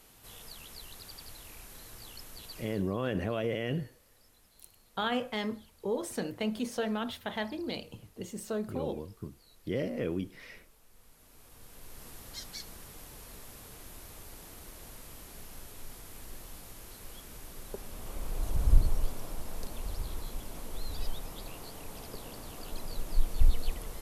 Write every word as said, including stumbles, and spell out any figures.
Anne Ryan, how are you, Anne? I am awesome. Thank you so much for having me. This is so cool. You're welcome. Yeah, we...